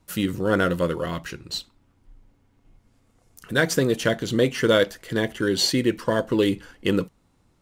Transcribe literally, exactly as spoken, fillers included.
if you've run out of other options. The next thing to check is make sure that connector is seated properly in the